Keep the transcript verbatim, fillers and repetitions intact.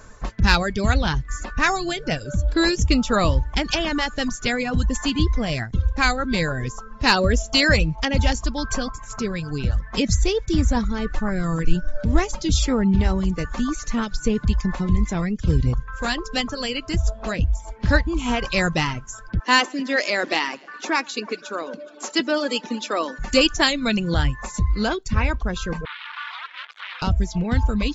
power door locks, power windows, cruise control, an A M F M stereo with a C D player, power mirrors, power steering, an adjustable tilt steering wheel. If safety is a high priority, rest assured knowing that these top safety components are included. Front ventilated disc brakes, curtain head airbags, passenger airbag, traction control, stability control, daytime running lights, low tire pressure. Offers more information